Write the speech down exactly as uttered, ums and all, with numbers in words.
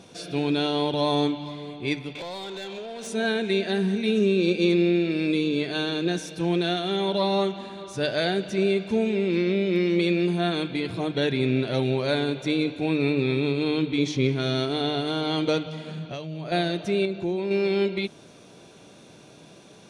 نارا إذ قال موسى لأهله إني آنست نارا سآتيكم منها بخبر أو آتيكم بشهاب أو آتيكم بشهاب